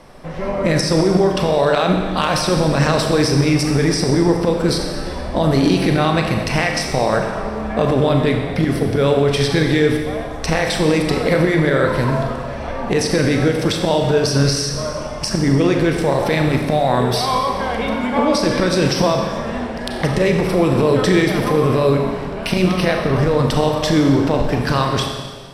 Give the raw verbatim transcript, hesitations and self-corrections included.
And so we worked hard. I'm, I serve on the House Ways and Means Committee, so we were focused on the economic and tax part of the One Big Beautiful Bill, which is going to give tax relief to every American. It's going to be good for small business. It's going to be really good for our family farms. I will say President Trump, a day before the vote, two days before the vote, came to Capitol Hill and talked to Republican Congress